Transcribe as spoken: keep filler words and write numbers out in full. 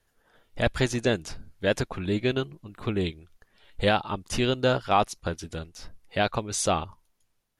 Herr Präsident, werte Kolleginnen und Kollegen, Herr amtierender Ratspräsident, Herr Kommissar!